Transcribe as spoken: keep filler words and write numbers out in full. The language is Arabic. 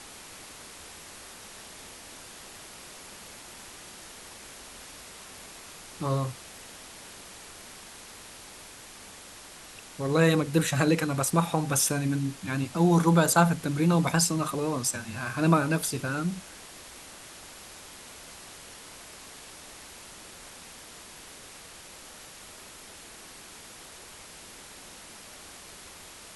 اه والله ما اكدبش عليك، انا بسمعهم بس يعني من يعني اول ربع ساعه في التمرين وبحس ان انا خلاص يعني هنام على نفسي، فاهم؟